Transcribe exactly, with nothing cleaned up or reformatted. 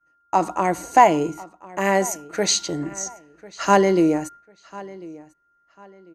of our faith as Christians. Hallelujah. Hallelujah. Hallelujah.